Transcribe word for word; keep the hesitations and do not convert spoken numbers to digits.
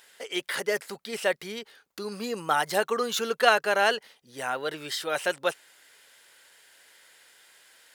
एखाद्या चुकीसाठी तुम्ही माझ्याकडून शुल्क आकाराल यावर विश्वासात बस